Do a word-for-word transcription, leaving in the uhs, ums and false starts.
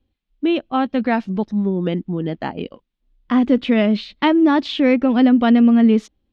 may autograph book moment muna tayo. Ate Trish, I'm not sure kung alam pa ng mga list